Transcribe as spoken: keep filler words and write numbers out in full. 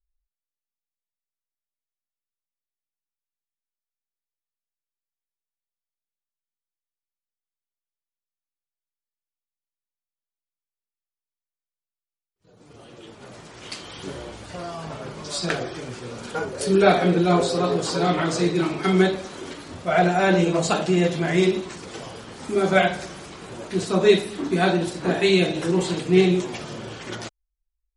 بسم الله الحمد لله والصلاة والسلام على سيدنا محمد وعلى آله وصحبه أجمعين. ما بعد، نستضيف في هذه الافتتاحية لدروس الاثنين